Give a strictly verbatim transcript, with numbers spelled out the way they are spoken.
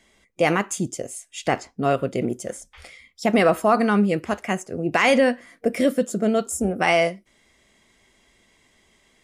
Dermatitis statt Neurodermitis. Ich habe mir aber vorgenommen, hier im Podcast irgendwie beide Begriffe zu benutzen, weil